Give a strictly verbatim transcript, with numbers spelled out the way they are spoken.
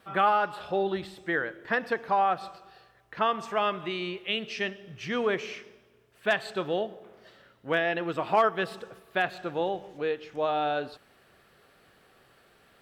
God's Holy Spirit. Pentecost comes from the ancient Jewish festival when it was a harvest festival, which was